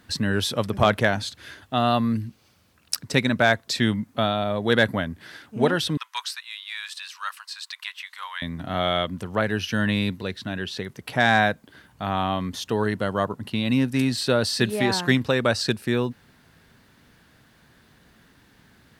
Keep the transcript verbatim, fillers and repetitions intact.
listeners of the podcast, um, taking it back to uh, way back when, mm-hmm. what are some of the books that you used as references to get you going? Um, The Writer's Journey, Blake Snyder's Save the Cat, um, Story by Robert McKee. Any of these? Uh, Sid yeah. Field, Screenplay by Sid Field?